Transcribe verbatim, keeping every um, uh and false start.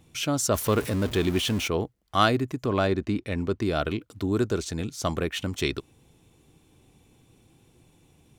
ഷാ സഫർ എന്ന television show ആയിരത്തി തൊള്ളായിരത്തി എൺപത്തിയാറിൽ ദൂരദർശനിൽ സംപ്രേഷണം ചെയ്തു.